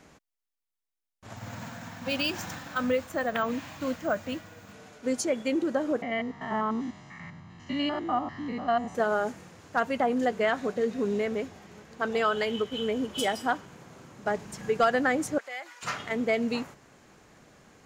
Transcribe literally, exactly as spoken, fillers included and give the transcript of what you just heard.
We reached Amritsar around two thirty. We checked into the hotel. Um, uh, काफ़ी time लग गया hotel ढूंढने में. हमने ऑनलाइन बुकिंग नहीं किया था, but we got a nice hotel and then we